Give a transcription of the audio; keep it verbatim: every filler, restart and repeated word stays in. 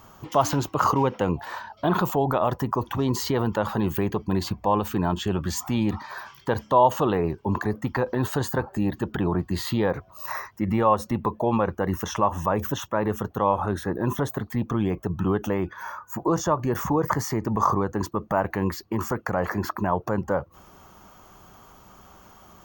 toepassingsbegroting ingevolge artikel tweeënsewentig van die Wet op Munisipale Finansiële Bestuur ter tafel hê om kritieke infrastruktuur te prioritiseer. Die D A is diep bekommerd dat die verslag wydverspreide vertragings in infrastruktuurprojekte bloot lê, veroorsaak deur voortgesette begrotingsbeperkings en verkrygingsknelpunte.